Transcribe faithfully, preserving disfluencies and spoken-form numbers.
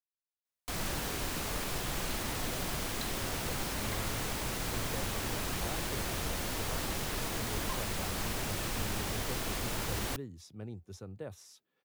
Men inte sedan dess.